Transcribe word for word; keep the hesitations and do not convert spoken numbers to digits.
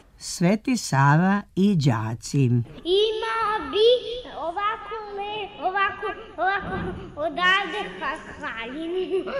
Sveti Sava i đaci. Ima bi ovako, le, ovako, ovako, odavde ka Haljini.